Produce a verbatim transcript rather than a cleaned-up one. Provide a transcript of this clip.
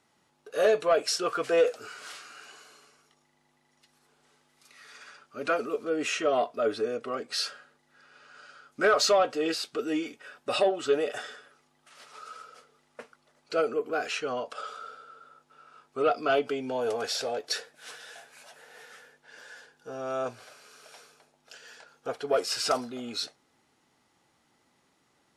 Air brakes look a bit, they don't look very sharp, those air brakes. The outside is, but the the holes in it don't look that sharp. Well, that may be my eyesight. Uh, I have to wait till somebody's